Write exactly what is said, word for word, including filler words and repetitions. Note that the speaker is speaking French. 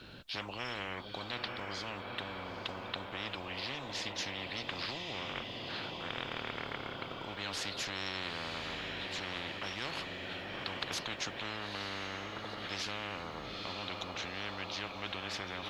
J'aimerais euh, connaître par exemple ton, ton, ton pays d'origine, si tu y vis toujours, euh, euh, ou bien si tu es, euh, tu es ailleurs. Donc est-ce que tu peux me déjà, euh, avant de continuer, me dire, me donner ces infos?